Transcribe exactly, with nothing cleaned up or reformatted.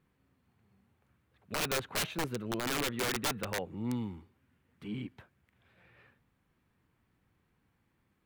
One of those questions that a number of you already did, the whole, mmm, deep.